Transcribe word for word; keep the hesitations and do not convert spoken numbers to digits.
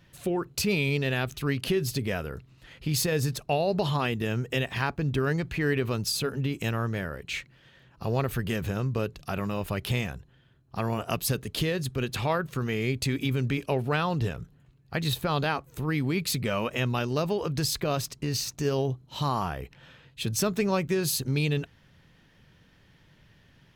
fourteen and have three kids together. He says it's all behind him, and it happened during a period of uncertainty in our marriage. I want to forgive him, but I don't know if I can. I don't want to upset the kids, but it's hard for me to even be around him. I just found out three weeks ago, and my level of disgust is still high. Should something like this mean an